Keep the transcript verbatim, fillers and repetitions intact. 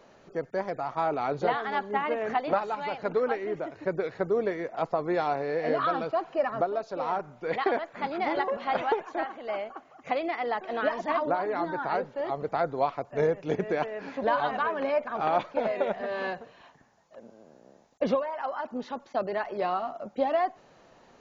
ارتاحت على حالها عن جد. لا انا بتعرف خلينا لا لحظه خدوا لي ايدها خدوا لي اصابيعها هي بلش بلش العد. لا بس خليني اقول لك بهالوقت شغله خليني اقول لك انه عن جد لا هي عم بتعد عم بتعد واحد اثنين ثلاثه. لا عم بعمل هيك عم بفكر جوال اوقات مشبصه برايها بيارات